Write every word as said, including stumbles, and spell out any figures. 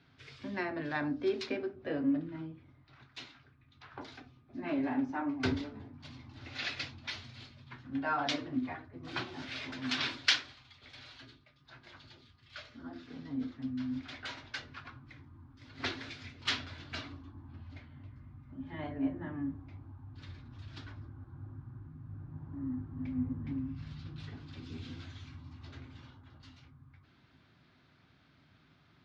Hôm nay mình làm tiếp cái bức tường bên này. Cái này làm xong rồi. Mình đo để mình cắt cái miếng này. Hết cái này thành hai lẻ năm.